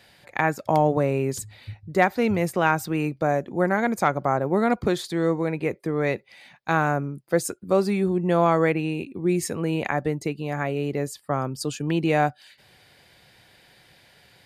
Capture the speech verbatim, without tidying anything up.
As always, definitely missed last week, but we're not going to talk about it. We're going to push through. We're going to get through it. Um, for those of you who know already, recently I've been taking a hiatus from social media.